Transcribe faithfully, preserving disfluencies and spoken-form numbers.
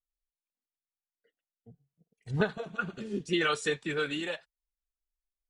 Sì, l'ho sentito dire.